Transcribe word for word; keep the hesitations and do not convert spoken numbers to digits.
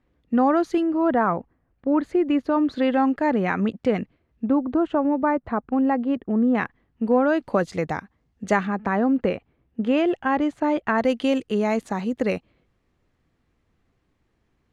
ᱱᱚᱨᱚᱥᱤᱝᱦᱚ ᱨᱟᱣ ᱯᱩᱲᱥᱤ ᱫᱤᱥᱚᱢ ᱥᱨᱤᱞᱚᱝᱠᱟ ᱨᱮᱭᱟᱜ ᱢᱤᱫᱴᱟᱝ ᱫᱩᱜᱽᱫᱷᱚ ᱥᱚᱢᱚᱵᱟᱭ ᱛᱷᱟᱯᱚᱱ ᱞᱟᱹᱜᱤᱫ ᱩᱱᱤᱭᱟᱜ ᱜᱚᱲᱚᱭ ᱠᱷᱚᱡ ᱞᱮᱫᱟ, ᱡᱟᱦᱟᱸ ᱛᱟᱭᱚᱢᱛᱮ ᱜᱮᱞ ᱟᱨᱮ ᱥᱟᱭ ᱟᱨᱮ ᱜᱮᱞ ᱮᱭᱟᱭ ᱥᱟᱹᱦᱤᱛ ᱨᱮ